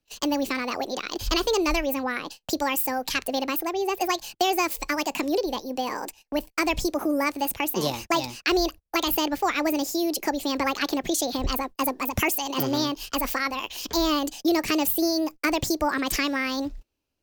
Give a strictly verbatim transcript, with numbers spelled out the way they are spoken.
and then we found out that Whitney died. And I think another reason why people are so captivated by celebrities is like there's a, a like a community that you build with other people who love this person. Yeah, like yeah. I mean, like I said before, I wasn't a huge Kobe fan, but like I can appreciate him as a as a as a person, as mm-hmm. a man, as a father, and you know, kind of seeing other people on my timeline